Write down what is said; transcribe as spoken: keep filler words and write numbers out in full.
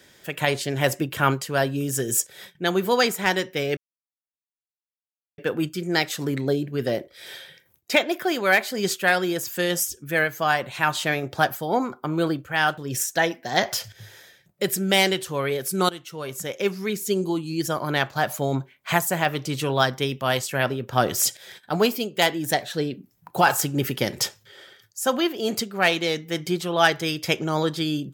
notification has become to our users. Now, we've always had it there, but we didn't actually lead with it. Technically, we're actually Australia's first verified house sharing platform. I'm really proudly state that. It's mandatory. It's not a choice. So every single user on our platform has to have a digital I D by Australia Post. And we think that is actually quite significant. So we've integrated the digital I D technology